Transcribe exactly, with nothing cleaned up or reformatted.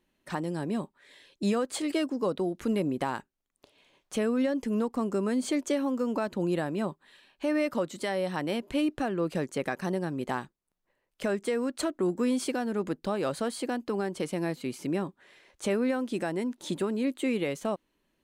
가능하며 이어 칠 개 국어도 오픈됩니다. 재훈련 등록 헌금은 실제 헌금과 동일하며 해외 거주자에 한해 페이팔로 결제가 가능합니다. 결제 후 첫 로그인 시간으로부터 여섯 시간 동안 재생할 수 있으며 재훈련 기간은 기존 일주일에서